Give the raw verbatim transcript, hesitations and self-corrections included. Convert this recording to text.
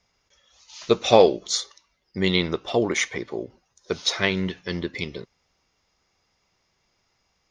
The Poles, meaning the Polish people, obtained independence.